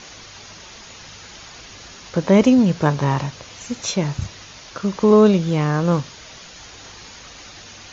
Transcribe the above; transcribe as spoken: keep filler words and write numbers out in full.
Подари мне подарок сейчас, куклу Ульяну.